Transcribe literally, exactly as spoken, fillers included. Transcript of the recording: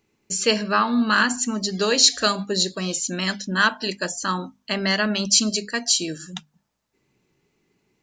Reservar um máximo de dois campos de conhecimento na aplicação é meramente indicativo.